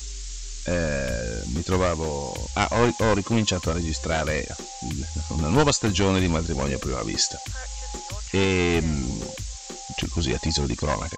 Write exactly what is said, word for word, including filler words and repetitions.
eh, mi trovavo ah, ho, ho ricominciato a registrare una nuova stagione di Matrimonio a prima vista, e cioè, così a titolo di cronaca,